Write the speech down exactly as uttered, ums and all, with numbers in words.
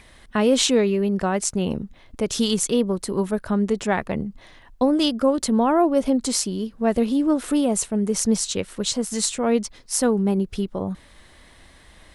I assure you in God's name that he is able to overcome the dragon. Only go tomorrow with him to see whether he will free us from this mischief which has destroyed so many people."